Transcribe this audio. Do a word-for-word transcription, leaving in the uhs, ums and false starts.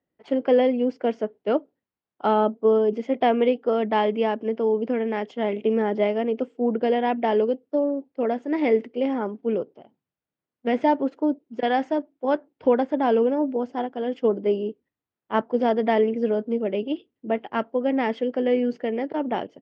Natural colour use कर सकते हो। आप जैसे टर्मरिक डाल दिया आपने तो वो भी थोड़ा नेचुरैलिटी में आ जाएगा, नहीं तो फूड कलर आप डालोगे तो थोड़ा-सा ना हेल्थ के लिए हार्मफुल होता है। वैसे आप उसको ज़रा-सा बहुत थोड़ा-सा डालोगे ना वो बहुत सारा कलर छोड़ देगी। आपको ज़्यादा डालने की ज़रूरत नहीं पड़ेगी, बट आपको अगर नेचुरल कलर यूज़ करना है तो आप डाल सकते हो।